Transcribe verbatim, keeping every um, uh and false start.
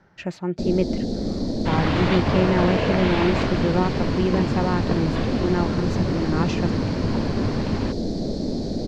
عشرة سنتيمتر، وعرضه كان واحد ونصف ذراع، تقريبا سبعة وستون وخمسة من عشرة